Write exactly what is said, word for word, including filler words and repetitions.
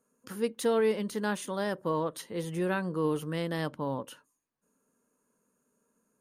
Victoria International Airport is Durango's main airport.